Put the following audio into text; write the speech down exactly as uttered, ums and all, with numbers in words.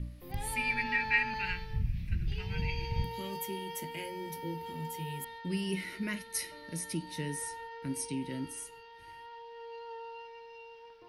See you in November for the party. Party to end all parties. We met as teachers and students